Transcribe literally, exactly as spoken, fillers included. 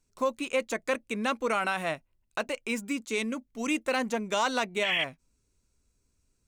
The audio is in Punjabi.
ਦੇਖੋ ਕਿ ਇਹ ਚੱਕਰ ਕਿੰਨਾ ਪੁਰਾਣਾ ਹੈ ਅਤੇ ਇਸ ਦੀ ਚੇਨ ਨੂੰ ਪੂਰੀ ਤਰ੍ਹਾਂ ਜੰਗਾਲ ਲੱਗ ਗਿਆ ਹੈ।